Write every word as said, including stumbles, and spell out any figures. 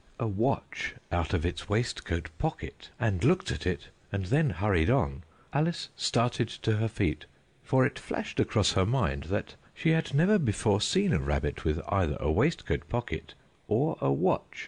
a watch out of its waistcoat pocket, and looked at it, and then hurried on, Alice started to her feet, for it flashed across her mind that she had never before seen a rabbit with either a waistcoat pocket or a watch